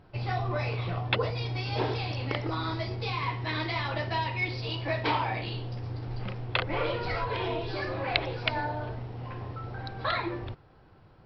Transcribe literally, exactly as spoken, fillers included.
Rachel, Rachel, wouldn't it be a shame if Mom and Dad found out about your secret party? Rachel, Rachel, Rachel. Fun.